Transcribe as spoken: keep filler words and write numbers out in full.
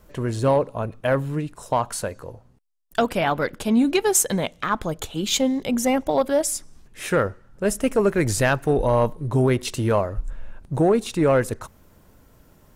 to result on every clock cycle. Okay, Albert, can you give us an application example of this? Sure. Let's take a look at an example of GoHDR. GoHDR is a